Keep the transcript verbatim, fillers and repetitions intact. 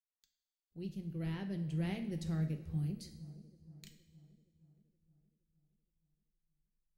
We can grab and drag the target point.